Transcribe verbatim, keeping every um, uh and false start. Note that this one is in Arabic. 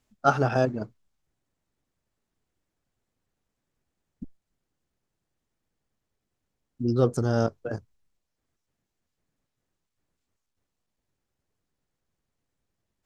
احلى حاجه. بالظبط انا فاهم.